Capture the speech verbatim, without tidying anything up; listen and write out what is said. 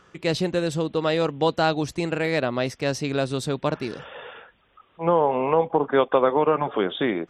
Que a xente de Soutomaior vota a Agustín Reguera máis que as siglas do seu partido? Non, non, porque ata de agora non foi así.